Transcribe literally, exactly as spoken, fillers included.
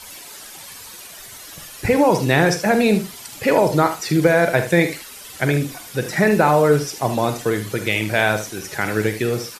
Paywall's nasty. I mean, paywall's not too bad. I think, I mean, the ten dollars a month for the Game Pass is kind of ridiculous.